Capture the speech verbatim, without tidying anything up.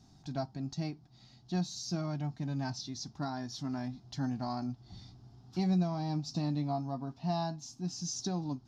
it up in tape, just so I don't get a nasty surprise when I turn it on. Even though I am standing on rubber pads, this is still